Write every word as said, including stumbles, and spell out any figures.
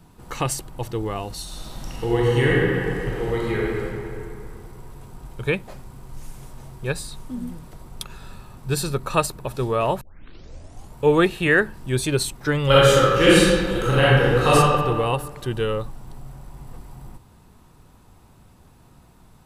cusp of the wells. Over here, over here. Okay? Yes? Mm-hmm. This is the cusp of the well. Over here, you see the string-like structures that connect the cusp of the well to the